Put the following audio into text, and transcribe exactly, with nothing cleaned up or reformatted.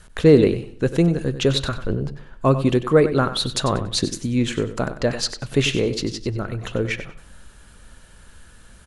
Clearly, the thing that had just happened argued a great lapse of time since the user of that desk officiated in that enclosure.